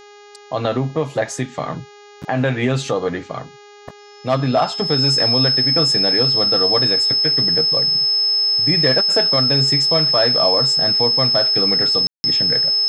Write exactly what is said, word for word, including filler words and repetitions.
on a rooftop flaxseed farm and a real strawberry farm. Now, the last two phases emulate typical scenarios where the robot is expected to be deployed in. The dataset contains six point five hours and four point five kilometers of navigation data.